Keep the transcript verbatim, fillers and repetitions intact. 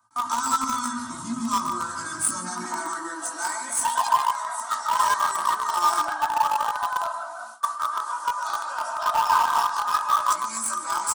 I love her, you love her, and I'm so happy to have her here tonight. She is about